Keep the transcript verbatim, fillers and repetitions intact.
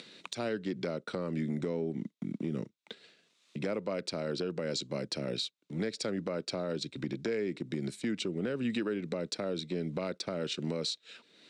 tire get dot com. You can go, you know, you got to buy tires. Everybody has to buy tires. Next time you buy tires, it could be today, it could be in the future. Whenever you get ready to buy tires again, buy tires from us.